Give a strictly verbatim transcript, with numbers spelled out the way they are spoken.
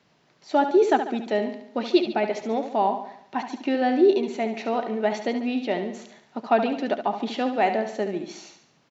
Swathes of Britain were hit by the snowfall, particularly in central and western regions, according to the official weather service.